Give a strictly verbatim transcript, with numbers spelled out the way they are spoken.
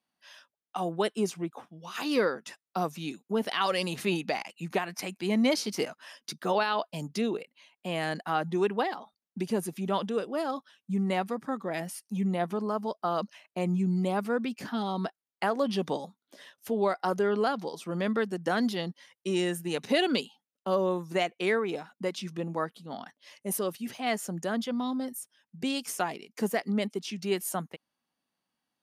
uh, what is required of you without any feedback. You've got to take the initiative to go out and do it and uh, do it well. Because if you don't do it well, you never progress, you never level up, and you never become eligible for other levels. Remember, the dungeon is the epitome of that area that you've been working on. And so if you've had some dungeon moments, be excited because that meant that you did something.